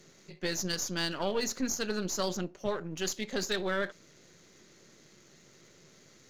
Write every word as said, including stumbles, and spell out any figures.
businessmen always consider themselves important just because they wear a